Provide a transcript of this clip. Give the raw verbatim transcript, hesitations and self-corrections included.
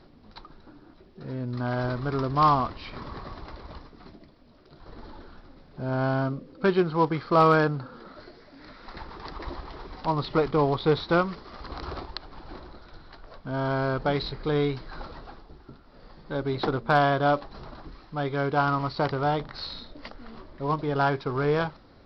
in uh, middle of March. Um, pigeons will be flowing on the split door system. Uh, basically they'll be sort of paired up, may go down on a set of eggs. They won't be allowed to rear.